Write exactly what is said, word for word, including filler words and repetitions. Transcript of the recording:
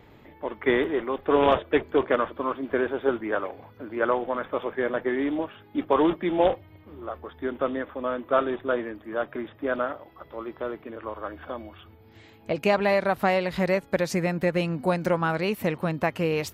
porque el otro aspecto que a nosotros nos interesa es el diálogo, el diálogo con esta sociedad en la que vivimos. Y por último, la cuestión también fundamental es la identidad cristiana o católica de quienes lo organizamos. El que habla es Rafael Jerez, presidente de Encuentro Madrid. Él cuenta que